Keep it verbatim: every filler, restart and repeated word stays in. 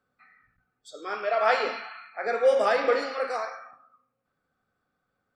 सलमान मेरा भाई है, अगर वो भाई बड़ी उम्र का है